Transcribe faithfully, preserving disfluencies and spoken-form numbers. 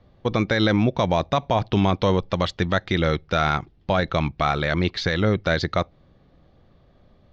Toivotan teille mukavaa tapahtumaa. Toivottavasti väki löytää paikan päälle ja miksei löytäisi.